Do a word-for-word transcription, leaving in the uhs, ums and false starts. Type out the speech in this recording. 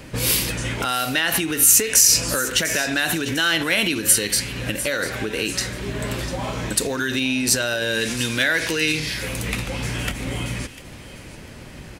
Uh, Matthew with six, or check that, Matthew with nine, Randy with six, and Eric with eight. Let's order these uh, numerically.